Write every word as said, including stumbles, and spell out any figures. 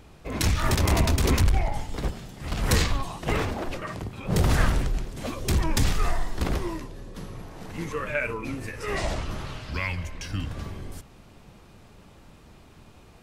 Use your head or lose it. Round two.